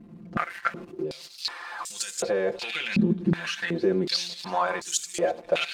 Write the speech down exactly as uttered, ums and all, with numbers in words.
Mutta se kokeellinen tutkimus, niin se mikä minua erityisesti viettää